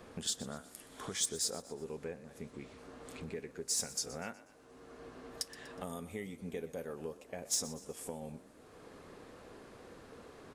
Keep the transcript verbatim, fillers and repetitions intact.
I'm just going to push this up a little bit, and I think we can get a good sense of that. Um, here you can get a better look at some of the foam